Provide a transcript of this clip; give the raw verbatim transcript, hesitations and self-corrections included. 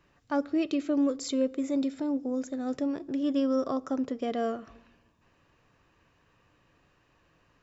I'll create different moods to represent different goals, and ultimately they will all come together.